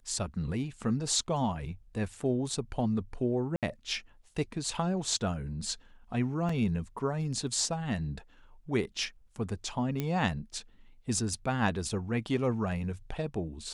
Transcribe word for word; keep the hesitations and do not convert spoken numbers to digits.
Suddenly from the sky there falls upon the poor wretch, thick as hailstones, a rain of grains of sand, which, for the tiny ant, is as bad as a regular rain of pebbles.